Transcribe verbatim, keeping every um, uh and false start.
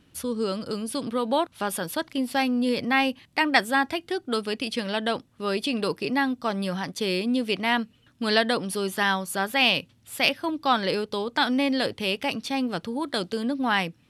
Xu hướng ứng dụng robot vào sản xuất kinh doanh như hiện nay đang đặt ra thách thức đối với thị trường lao động với trình độ kỹ năng còn nhiều hạn chế như Việt Nam. Nguồn lao động dồi dào, giá rẻ sẽ không còn là yếu tố tạo nên lợi thế cạnh tranh và thu hút đầu tư nước ngoài.